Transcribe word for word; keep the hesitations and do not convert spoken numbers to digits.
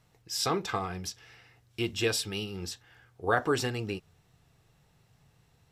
Sometimes it just means representing the